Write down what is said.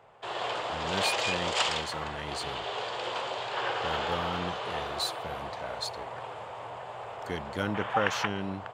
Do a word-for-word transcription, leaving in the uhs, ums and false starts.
And this tank is amazing. The gun is fantastic. Good gun depression.